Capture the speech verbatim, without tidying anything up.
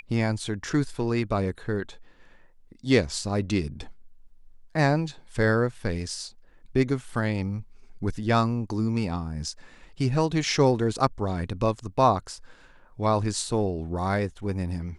he answered truthfully by a curt, "Yes, I did." And, fair of face, big of frame, with young, gloomy eyes, he held his shoulders upright above the box, while his soul writhed within him.